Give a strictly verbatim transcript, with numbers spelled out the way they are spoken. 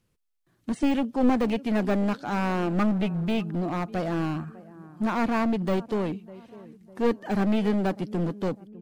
Masirog ko madagiti naganak a uh, mangbigbig no apay a uh, naaramid daytoy. Ket aramiden dati tumutop.